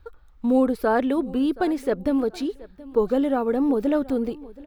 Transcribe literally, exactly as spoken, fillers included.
మూడుసార్లు బీప్ అని శబ్దం వచ్చి, పొగలు రావడం మొదలవుతుంది.